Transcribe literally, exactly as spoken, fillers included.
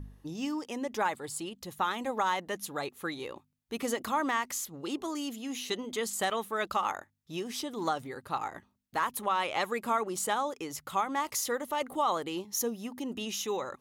you in the driver's seat to find a ride that's right for you. Because at CarMax, we believe you shouldn't just settle for a car. You should love your car. That's why every car we sell is CarMax certified quality, so you can be sure